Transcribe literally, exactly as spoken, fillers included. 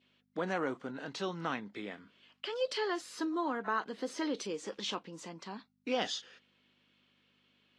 when they're open until nine p m. Can you tell us some more about the facilities at the shopping centre? Yes.